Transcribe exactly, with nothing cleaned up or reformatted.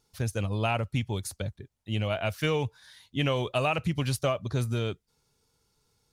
offense than a lot of people expected. You know, I, I feel, you know, a lot of people just thought because the